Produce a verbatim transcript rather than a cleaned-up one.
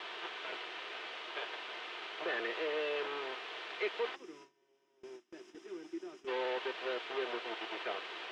Bene, ehm, e costoro, beh, abbiamo invitato per tre motivi, diciamo.